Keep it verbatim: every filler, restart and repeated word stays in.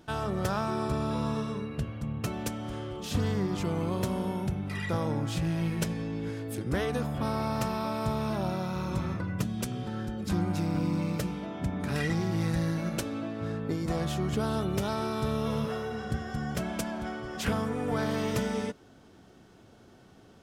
始终都是最美的花，静静看一眼你的梳妆啊，成为